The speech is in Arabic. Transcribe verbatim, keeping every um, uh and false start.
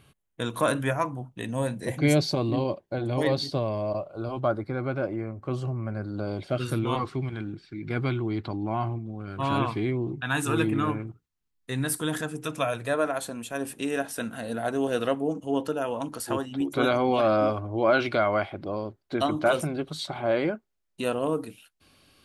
القائد بيعاقبه لان هو اوكي احنا يا اسطى، اللي هو اللي هو يا موبايل. اسطى اللي هو بعد كده بدأ ينقذهم من ال- الفخ اللي هو بالظبط. فيه من ال... في الجبل، ويطلعهم ومش عارف اه، ايه و... انا عايز اقول لك ان هو و... الناس كلها خافت تطلع الجبل عشان مش عارف ايه، لحسن العدو هيضربهم. هو طلع وانقذ حوالي مية وطلع واحد هو لوحده. هو اشجع واحد. اه، كنت كنت عارف انقذ. ان دي قصة حقيقية. يا راجل.